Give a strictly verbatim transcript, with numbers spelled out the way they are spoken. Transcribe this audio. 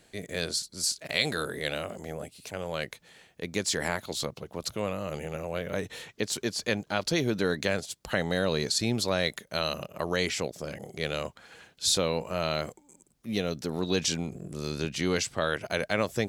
is, is anger, you know? I mean, like, you kind of like, it gets your hackles up, like, what's going on, you know? I, I, it's, it's, and I'll tell you who they're against primarily. It seems like uh, a racial thing, you know? So, uh, you know, the religion, the, the Jewish part, I, I don't think